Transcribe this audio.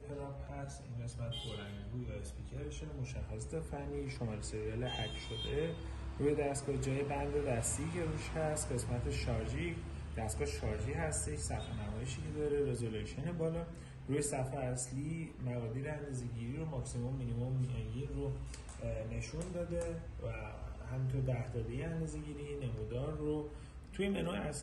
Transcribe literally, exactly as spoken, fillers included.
کلاب هست. این قسمت پررنگ یا اسپیکرشون مشخصات فنی شماره سریال هک شده. روی دستگاه جای بند دستی که روش هست، قسمت شارژی، دستگاه شارژی هستش، صفحه نمایشی که داره، رزولوشن بالا. روی صفحه اصلی مقادیر اندازه‌گیری رو ماکسیموم مینیمم میانگین رو نشون داده و همینطور ده داده اندازه‌گیری نمودار رو توی منو